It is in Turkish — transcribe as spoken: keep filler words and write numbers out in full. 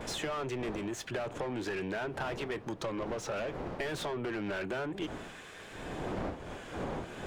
Şu an dinlediğiniz platform üzerinden takip et butonuna basarak en son bölümlerden ilk